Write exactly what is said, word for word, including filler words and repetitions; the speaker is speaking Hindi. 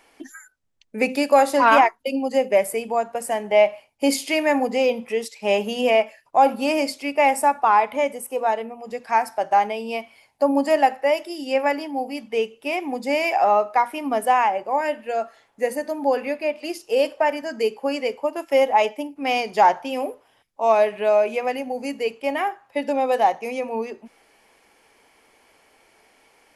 विक्की कौशल की हाँ। एक्टिंग मुझे वैसे ही बहुत पसंद है। हिस्ट्री में मुझे इंटरेस्ट है ही है। और ये हिस्ट्री का ऐसा पार्ट है जिसके बारे में मुझे खास पता नहीं है। तो मुझे लगता है कि ये वाली मूवी देख के मुझे अ, काफी मजा आएगा। और अ, जैसे तुम बोल रही हो कि एटलीस्ट एक बारी तो देखो ही देखो, तो फिर आई थिंक मैं जाती हूँ। और अ, ये वाली मूवी देख के ना फिर तुम्हें बताती हूँ ये मूवी